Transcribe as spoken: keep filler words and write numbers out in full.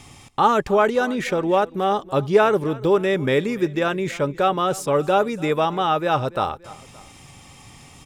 આ અઠવાડિયાની શરૂઆતમાં, અગિયાર વૃદ્ધોને મેલીવિદ્યાની શંકામાં સળગાવી દેવામાં આવ્યા હતા.